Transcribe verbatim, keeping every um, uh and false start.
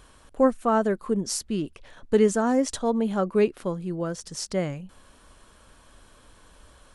Poor father couldn't speak, but his eyes told me how grateful he was to stay.